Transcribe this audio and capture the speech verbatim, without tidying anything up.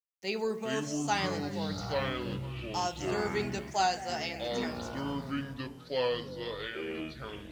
They were both they were silent for a time, observing the plaza and the townspeople.